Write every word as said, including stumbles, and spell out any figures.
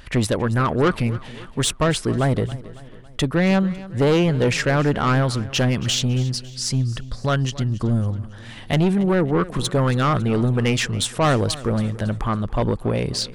Trees that were not working were sparsely lighted. To Graham, they and their shrouded aisles of giant machines seemed plunged in gloom, and even where work was going on, the illumination was far less brilliant than upon the public ways.